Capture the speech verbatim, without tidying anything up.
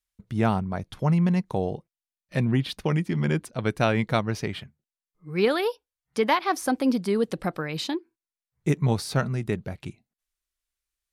beyond my twenty-minute goal and reached twenty-two minutes of Italian conversation. Really? Did that have something to do with the preparation? It most certainly did, Becky.